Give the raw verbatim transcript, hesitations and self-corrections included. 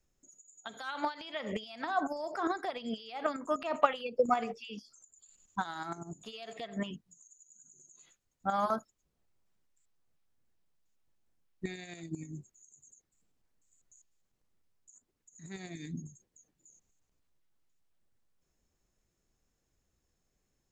अ, काम वाली रख दी है ना, वो कहाँ करेंगी यार, उनको क्या पड़ी है तुम्हारी चीज़? हाँ, केयर करनी। और हुँ। हुँ।